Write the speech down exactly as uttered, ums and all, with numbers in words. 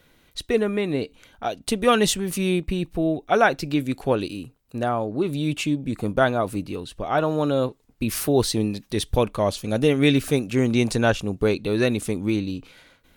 It's been a minute. Uh, to be honest with you, people, I like to give you quality. Now, with YouTube, you can bang out videos, but I don't want to be forcing this podcast thing. I didn't really think during the international break there was anything really